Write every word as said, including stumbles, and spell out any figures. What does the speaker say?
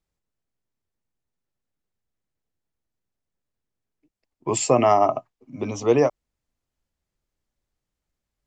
بص انا بالنسبه لي